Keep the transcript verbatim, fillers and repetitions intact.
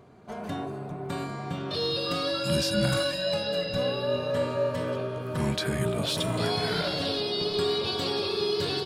Listen now. I'm gonna tell you a little story now.